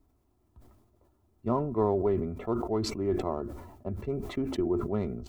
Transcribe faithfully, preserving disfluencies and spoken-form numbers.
Young girl waving turquoise leotard and pink tutu with wings.